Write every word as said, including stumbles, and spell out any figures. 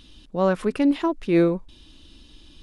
Well, if we can help you,